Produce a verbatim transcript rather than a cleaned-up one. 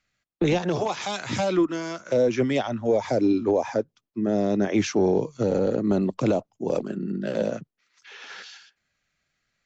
يعني هو حالنا جميعا هو حال واحد، ما نعيشه من قلق ومن